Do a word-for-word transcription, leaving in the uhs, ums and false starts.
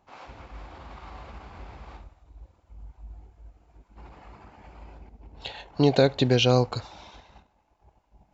мне так тебя жалко